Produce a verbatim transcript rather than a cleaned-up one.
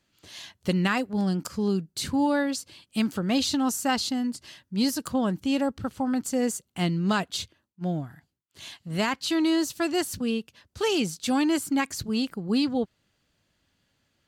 The night will include tours, informational sessions, musical and theater performances, and much more. That's your news for this week. Please join us next week. We will